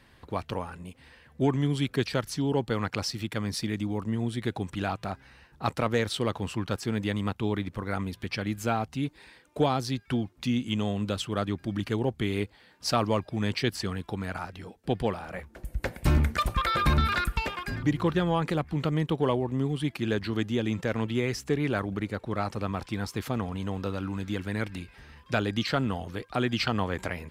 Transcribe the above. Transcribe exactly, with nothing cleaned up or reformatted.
quattro anni. World Music Charts Europe è una classifica mensile di world music compilata attraverso la consultazione di animatori di programmi specializzati, quasi tutti in onda su radio pubbliche europee, salvo alcune eccezioni come Radio Popolare. Vi ricordiamo anche l'appuntamento con la World Music il giovedì all'interno di Esteri, la rubrica curata da Martina Stefanoni, in onda dal lunedì al venerdì dalle diciannove alle diciannove e trenta.